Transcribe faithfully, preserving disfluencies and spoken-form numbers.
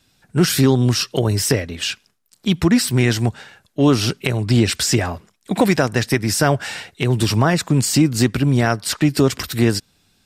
nos filmes ou em séries. E por isso mesmo, hoje é um dia especial. O convidado desta edição é um dos mais conhecidos e premiados escritores portugueses.